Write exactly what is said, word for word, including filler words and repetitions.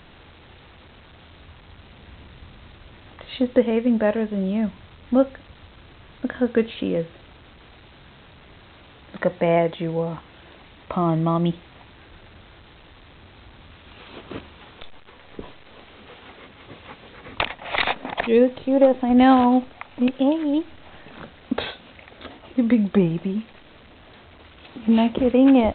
She's behaving better than you. Look. Look how good she is. Look how bad you are, pawing Mommy. You're the cutest, I know. Hey. You big baby. You're not getting it.